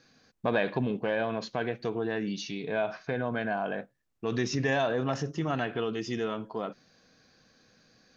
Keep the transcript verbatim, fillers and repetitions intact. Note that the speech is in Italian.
Vabbè, comunque era uno spaghetto con le alici, era fenomenale. Lo desidero, è una settimana che lo desidero ancora.